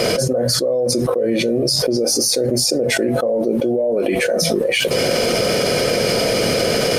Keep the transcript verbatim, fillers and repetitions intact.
as Maxwell's equations possess a certain symmetry called a duality transformation.